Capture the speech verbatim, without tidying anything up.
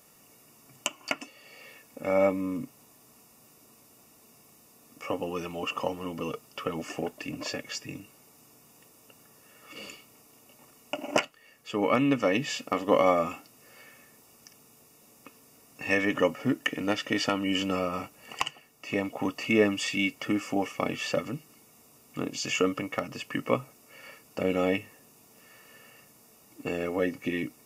Um, probably the most common will be like twelve, fourteen, sixteen. So in the vise I've got a heavy grub hook. In this case I'm using a Tiemco T M C two four five seven. It's the shrimp and caddis pupa, down eye, uh, wide gate